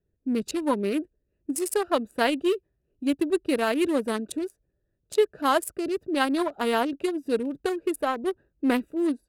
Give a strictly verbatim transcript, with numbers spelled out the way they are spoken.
مےٚ چھےٚ وۄمید ز سۄ ہمسایگی ییٚتہ بہٕ کرایہ روزان چھس، چھ خاص کٔرتھ میانیو عیال كیو ضروٗرتو حسابہٕ محفوظ۔